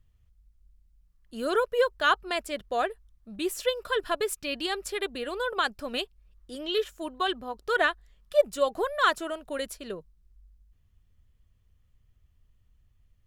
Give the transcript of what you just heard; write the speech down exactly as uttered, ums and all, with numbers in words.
ইউরোপীয় কাপ ম্যাচের পর বিশৃঙ্খলভাবে স্টেডিয়াম ছেড়ে বেরনোর মাধ্যমে ইংলিশ ফুটবল ভক্তরা কি জঘন্য আচরণ করেছিল!